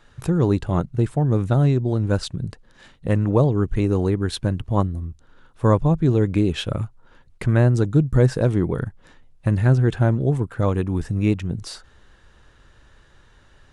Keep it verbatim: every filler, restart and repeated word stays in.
Thoroughly taught, they form a valuable investment, and well repay the labor spent upon them, for a popular geisha commands a good price everywhere, and has her time overcrowded with engagements.